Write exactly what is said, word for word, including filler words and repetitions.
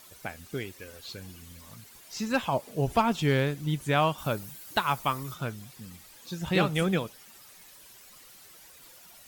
反对的声音吗？其实好，我发觉你只要很大方，很、嗯、就是很有扭扭，